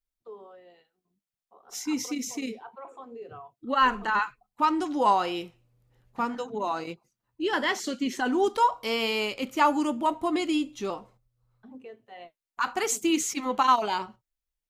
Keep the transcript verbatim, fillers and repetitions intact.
E Sì, sì, approfondi- sì. approfondirò. Guarda, quando vuoi, quando vuoi. Io adesso ti saluto e, e ti auguro buon pomeriggio. Anche a te. A prestissimo, Paola.